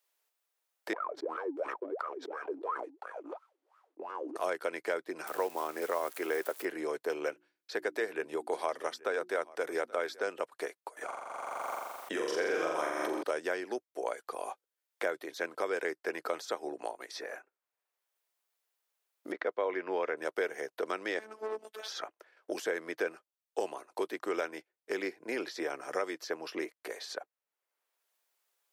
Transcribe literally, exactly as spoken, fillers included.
Aikani käytin romaaniraakileita kirjoitellen sekä tehden joko harrastajateatteria tai stand-up-keikkoja. Jos edellä mainitulta jäi luppuaikaa, käytin sen kavereitteni kanssa hulmoamiseen. Mikäpä oli nuoren ja perheettömän miehen hulmutessa, useimmiten oman kotikyläni eli Nilsiän ravitsemusliikkeissä.